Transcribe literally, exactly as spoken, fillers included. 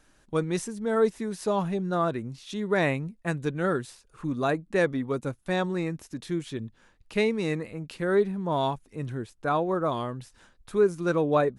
When Missus Merrithew saw him nodding, she rang, and the nurse, who, like Debbie, was a family institution, came in and carried him off in her stalwart arms to his little white